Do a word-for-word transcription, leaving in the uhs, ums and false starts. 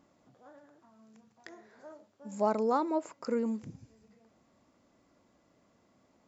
варламов крым